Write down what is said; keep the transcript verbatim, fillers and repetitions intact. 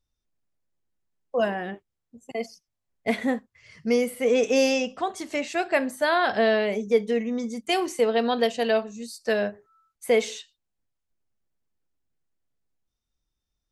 Ouais, sèche. Mais c'est et quand il fait chaud comme ça, euh, il y a de l'humidité ou c'est vraiment de la chaleur juste euh, sèche?